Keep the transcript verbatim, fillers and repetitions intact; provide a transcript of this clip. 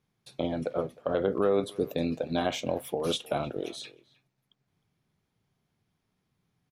and of private roads within the national forest boundaries.